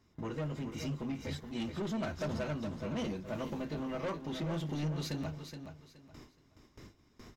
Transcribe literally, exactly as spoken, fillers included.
bordean los veinticinco mil pesos, e incluso más, estamos hablando en promedio, para no cometer un error, pusimos pudiéndose más.